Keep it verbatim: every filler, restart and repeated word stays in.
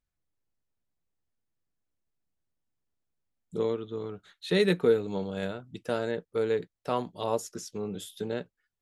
Doğru doğru. Şey de koyalım ama ya. Bir tane böyle tam ağız kısmının üstüne